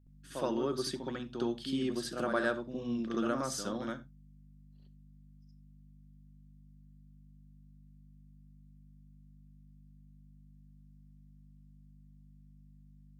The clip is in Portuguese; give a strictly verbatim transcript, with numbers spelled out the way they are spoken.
falou, você comentou que você trabalhava com programação, né?